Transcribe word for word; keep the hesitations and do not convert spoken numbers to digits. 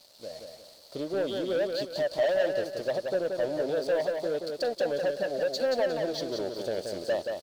그리고 이외에 기타 다양한 테스트가 학교를 방문해서 학교의 특장점을 살펴보고 체험하는 형식으로 구성했습니다.